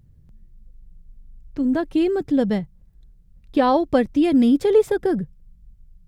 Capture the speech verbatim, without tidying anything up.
तुं'दा केह् मतलब ऐ? क्या ओह् परतियै नेईं चली सकग?